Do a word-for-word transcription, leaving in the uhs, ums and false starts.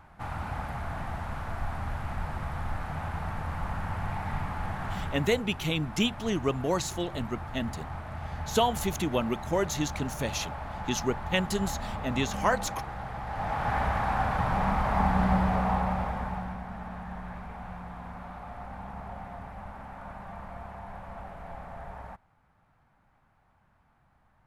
and then became deeply remorseful and repentant. Psalm fifty-one records his confession, his repentance, and his heart's cry.